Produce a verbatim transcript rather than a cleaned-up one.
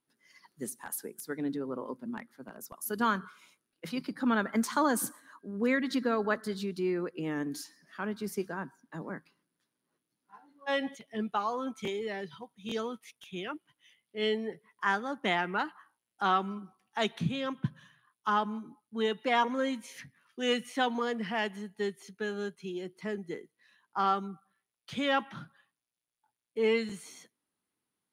this past week. So we're going to do a little open mic for that as well. So Don, if you could come on up and tell us, where did you go, what did you do, and how did you see God at work? I went and volunteered at Hope Heals Camp in Alabama, um, a camp um, where families with someone has a disability attended. Um, camp is